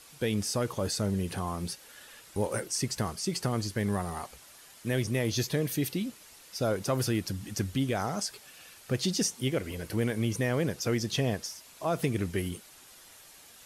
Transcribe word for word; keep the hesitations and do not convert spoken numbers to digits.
been so close so many times. Well, six times. Six times he's been runner-up. Now he's now he's just turned fifty, so it's obviously it's a it's a big ask, but you just you got to be in it to win it, and he's now in it, so he's a chance. I think it'll be